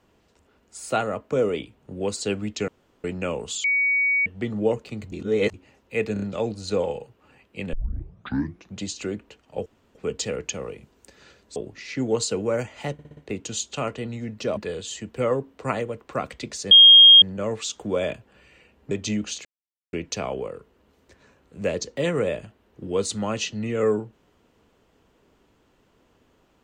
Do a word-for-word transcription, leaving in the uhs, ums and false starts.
Sarah Perry was a veterinary nurse. She had been working at an old zoo in a district of the territory. So she was very happy to start a new job at a superb private practice in North Square, the Duke Street Tower. That area was much nearer